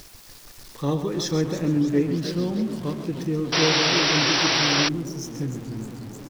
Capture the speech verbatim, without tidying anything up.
Brauche ich heute einen Regenschirm?, fragte Theodora ihren digitalen Assistenten.